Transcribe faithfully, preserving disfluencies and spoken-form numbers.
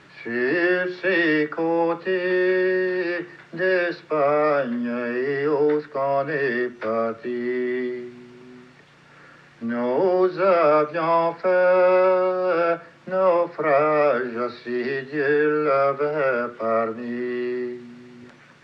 Sur ces côtés d'Espagne et où qu'on est parti, nous avions fait naufrage si Dieu l'avait permis.